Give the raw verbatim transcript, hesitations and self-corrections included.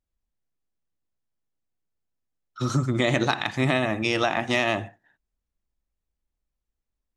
Nghe lạ ha, nghe lạ nha.